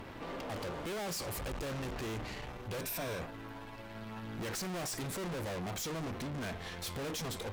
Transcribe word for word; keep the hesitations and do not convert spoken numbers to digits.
a to Pillars of Eternity Deadfire. Jak jsem vás informoval na přelomu týdne, společnost